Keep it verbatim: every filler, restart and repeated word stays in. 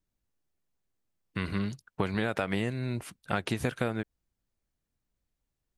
Ujú. Pues mira, también f- aquí cerca donde